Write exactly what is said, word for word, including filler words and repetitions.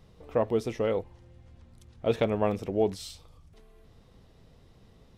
Crap, where's the trail? I just kind of ran into the woods.